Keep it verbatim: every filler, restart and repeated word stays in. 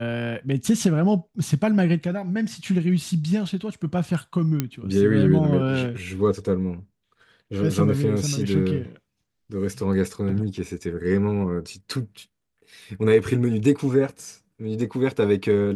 Euh, mais tu sais, c'est vraiment, c'est pas le magret de canard. Même si tu le réussis bien chez toi, tu peux pas faire comme eux, tu vois. Bien C'est oui, oui, non, vraiment, mais euh, je, je vois totalement. J'en ouais, ça j'en ai fait un m'avait, ça aussi m'avait de, choqué. de restaurant gastronomique et c'était vraiment. euh, tu- tout, tu- On avait pris le menu découverte, menu découverte avec euh,